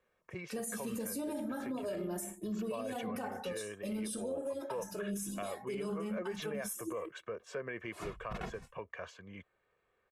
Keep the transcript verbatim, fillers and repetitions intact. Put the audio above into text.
Clasificaciones más modernas incluirían cactos en el suborden Astrorhizida del orden Astrorhizida.